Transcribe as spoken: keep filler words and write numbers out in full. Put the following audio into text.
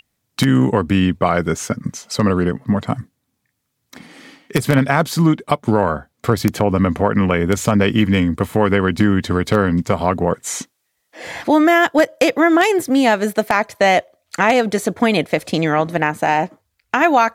do or be by this sentence. So I'm going to read it one more time. It's been an absolute uproar, Percy told them importantly this Sunday evening before they were due to return to Hogwarts. Well, Matt, what it reminds me of is the fact that I have disappointed fifteen-year-old Vanessa. I walk